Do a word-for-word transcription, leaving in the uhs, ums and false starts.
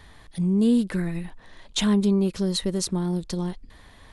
"A negro," chimed in Nicholas with a smile of delight.